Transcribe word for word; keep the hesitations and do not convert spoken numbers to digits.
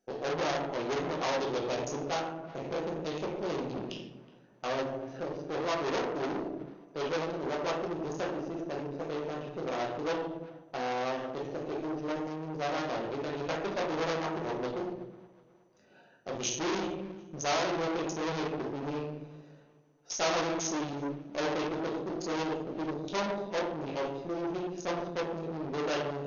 orgán alebo do percenta, tak to je ten pečok pojedinčí. Ale z pohľadu roku, to, že on zaplatili desať tisíc, tak mu sa to okamžite vrátilo a v podstate už len zarábali. Takže takto sa povedal na tú hodnotu. A vždy záleží od tej celej skupiny stanoviť si, OK, túto celú skupinu som schopný obslúžiť, som schopný im dodať